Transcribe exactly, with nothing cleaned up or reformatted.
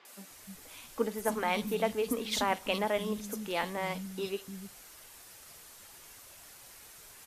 Gut, das ist auch mein Fehler gewesen. Ich schreibe generell nicht so gerne ewig